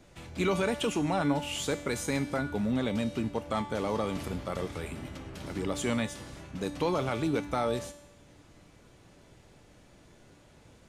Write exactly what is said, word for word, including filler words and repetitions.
Y los derechos humanos se presentan como un elemento importante a la hora de enfrentar al régimen. Las violaciones de todas las libertades